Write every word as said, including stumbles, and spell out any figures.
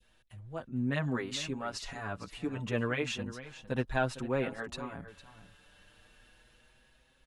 And what memories she must have of human generations that had passed away in her time.